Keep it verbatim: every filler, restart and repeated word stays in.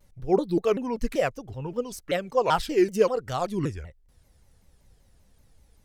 বড় দোকানগুলো থেকে এত ঘন ঘন স্প্যাম কল আসে যে আমার গা জ্বলে যায়।